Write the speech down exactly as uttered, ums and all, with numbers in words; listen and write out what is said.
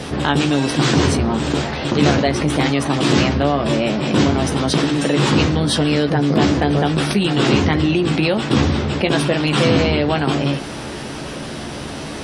A mí me gusta muchísimo. Y la verdad es que este año estamos teniendo, eh, bueno, estamos recibiendo un sonido tan, tan, tan, tan fino y tan limpio que nos permite, bueno, eh,